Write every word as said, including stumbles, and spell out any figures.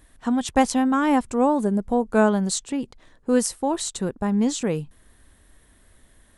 How much better am I, after all, than the poor girl in the street, who is forced to it by misery?"